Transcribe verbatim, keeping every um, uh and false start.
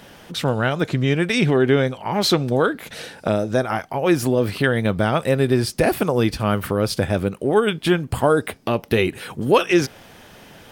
from around the community who are doing awesome work uh, that I always love hearing about. And it is definitely time for us to have an Origin Park update. What is